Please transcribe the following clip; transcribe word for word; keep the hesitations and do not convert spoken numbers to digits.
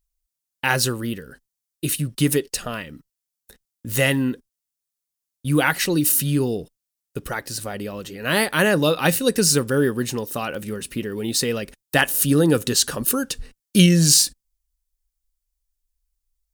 as a reader, if you give it time, then you actually feel the practice of ideology. And I and I love I feel like this is a very original thought of yours, Peter, when you say like that feeling of discomfort is